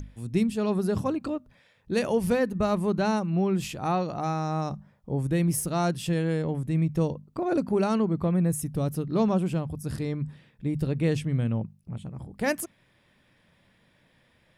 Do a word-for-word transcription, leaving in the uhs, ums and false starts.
העובדים שלו, וזה יכול לקרות לעובד בעבודה מול שאר העובדי משרד שעובדים איתו. קורה לכולנו בכל מיני סיטואציות, לא משהו שאנחנו צריכים להתרגש ממנו. מה שאנחנו כן צריכים